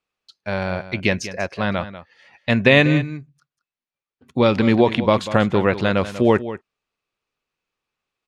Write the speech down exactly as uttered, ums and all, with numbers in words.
uh, against Atlanta. And then, well, the Milwaukee Bucks triumphed over Atlanta four